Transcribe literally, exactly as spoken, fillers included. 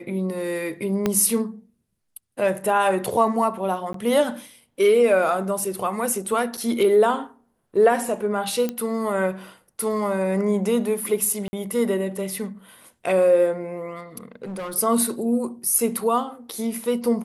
une, une mission, euh, que tu as trois mois pour la remplir. Et euh, dans ces trois mois, c'est toi qui es là. Là, ça peut marcher ton, euh, ton euh, idée de flexibilité et d'adaptation. Euh, Dans le sens où c'est toi qui fais ton